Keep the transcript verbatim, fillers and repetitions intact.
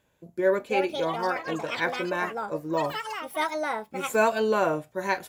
barricaded your heart in the aftermath of loss. You fell in love. You fell in love, perhaps